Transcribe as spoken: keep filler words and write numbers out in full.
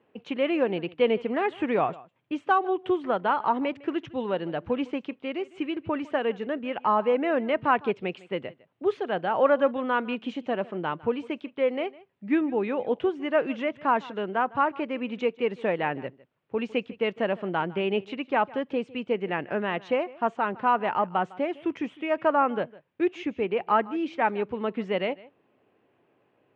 Emekçilere yönelik denetimler sürüyor. İstanbul Tuzla'da Ahmet Kılıç Bulvarı'nda polis ekipleri sivil polis aracını bir A V M önüne park etmek istedi. Bu sırada orada bulunan bir kişi tarafından polis ekiplerine gün boyu otuz lira ücret karşılığında park edebilecekleri söylendi. Polis ekipleri tarafından değnekçilik yaptığı tespit edilen Ömer Ç, Hasan K ve Abbas T suçüstü yakalandı. Üç şüpheli adli işlem yapılmak üzere